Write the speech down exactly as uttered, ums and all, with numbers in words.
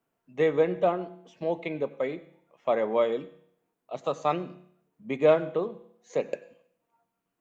They went on smoking the pipe for a while as the sun began to set.